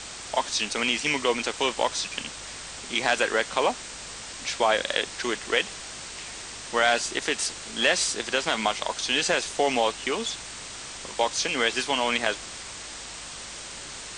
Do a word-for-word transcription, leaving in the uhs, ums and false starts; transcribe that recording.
oxygen. So when his hemoglobins are full of oxygen, he has that red color, which is why I drew it red. Whereas if it's less, if it doesn't have much oxygen, this has four molecules of oxygen, whereas this one only has